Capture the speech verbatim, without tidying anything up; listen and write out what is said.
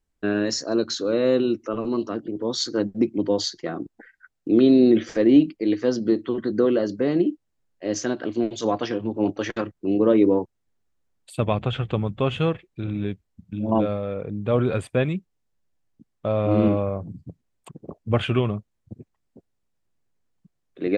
آه، اسالك سؤال، طالما انت عندك متوسط هديك متوسط يا عم. مين الفريق اللي فاز ببطوله الدوري الاسباني آه، سنه ألفين وسبعتاشر ألفين وتمنتاشر من قريب اهو؟ سبعتاشر تمنتاشر ال- ال- اه. الدوري الاسباني. مم. آه برشلونة.